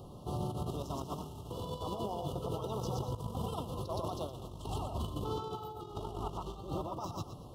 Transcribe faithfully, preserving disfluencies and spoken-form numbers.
Iya sama-sama. Kamu mau ketemuannya sama siapa? Cowok apa cewek? Cowok. Gak apa-apa.